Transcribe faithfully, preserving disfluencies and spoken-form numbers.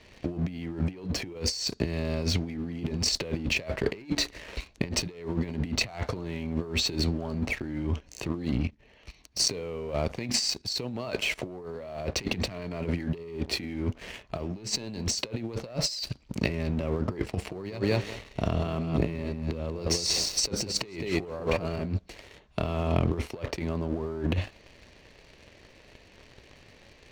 will be revealed to us as we read and study chapter eight. And today we're going to be tackling verses one through three. So uh, thanks so much for uh, taking time out of your day to uh, listen and study with us, and uh, we're grateful for you. Um, and uh, let's set the stage for our time uh, reflecting on the Word.